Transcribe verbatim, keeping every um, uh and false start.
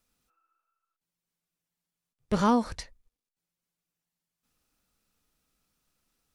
braucht,